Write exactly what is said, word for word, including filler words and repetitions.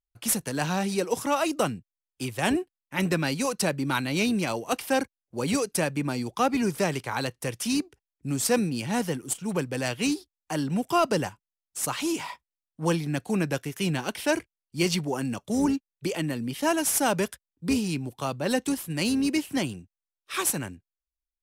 المعاكسة لها هي الأخرى أيضاً. إذن عندما يؤتى بمعنيين أو أكثر ويؤتى بما يقابل ذلك على الترتيب، نسمي هذا الأسلوب البلاغي المقابلة. صحيح. ولنكون دقيقين أكثر، يجب أن نقول بأن المثال السابق به مقابلة اثنين باثنين. حسناً.